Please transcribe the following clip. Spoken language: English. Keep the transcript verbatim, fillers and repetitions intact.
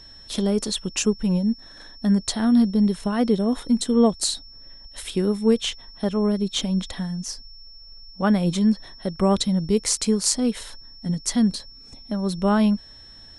Celators were trooping in, and the town had been divided off into lots, a few of which had already changed hands. One agent had brought in a big steel safe and a tent, and was buying